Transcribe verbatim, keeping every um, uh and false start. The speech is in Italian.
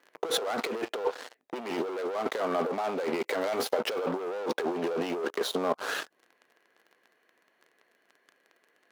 Questo va anche detto, qui mi ricollego anche a una domanda che mi hanno spacciata due volte, quindi la dico perché sono